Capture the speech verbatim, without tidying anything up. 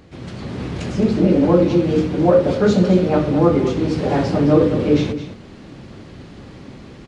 It seems to me the mortgagee needs, the, mor the person taking out the mortgage needs to have some notification